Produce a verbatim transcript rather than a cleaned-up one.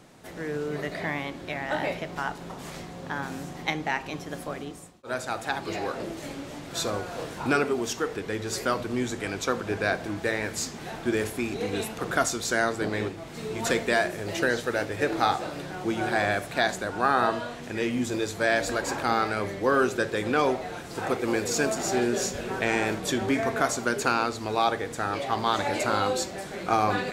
through the current era okay. of hip-hop um, and back into the forties. That's how tappers work. So none of it was scripted. They just felt the music and interpreted that through dance, through their feet, and just percussive sounds they made. You take that and transfer that to hip-hop, where you have cats that rhyme, and they're using this vast lexicon of words that they know to put them in sentences and to be percussive at times, melodic at times, harmonic at times. Um,